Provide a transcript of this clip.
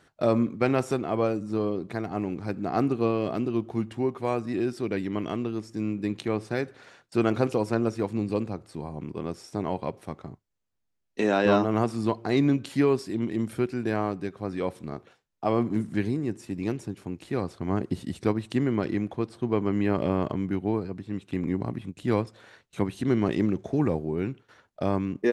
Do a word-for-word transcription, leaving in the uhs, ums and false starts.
Ähm, wenn das dann aber so, keine Ahnung, halt eine andere, andere Kultur quasi ist oder jemand anderes den, den Kiosk hält, so, dann kann es auch sein, dass sie auf einen Sonntag zu haben. So, das ist dann auch Abfucker. Ja, So, und ja. dann hast du so einen Kiosk im, im Viertel, der, der quasi offen hat. Aber wir wir reden jetzt hier die ganze Zeit von Kiosk. Hör mal. Ich, ich glaube, ich gehe mir mal eben kurz rüber bei mir äh, am Büro, habe ich nämlich gegenüber, habe ich einen Kiosk. Ich glaube, ich gehe mir mal eben eine Cola holen. Ähm, Ja.